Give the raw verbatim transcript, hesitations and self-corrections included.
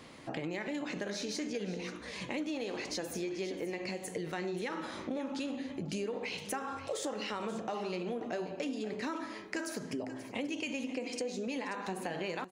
يعني غير واحد الرشيشه ديال الملح. عندي هنا واحد الشاسيه ديال نكهه الفانيليا، ممكن ديروا حتى قشور الحامض او الليمون او اي نكهه كتفضلوا. عندي كذلك كنحتاج ملعقه صغيره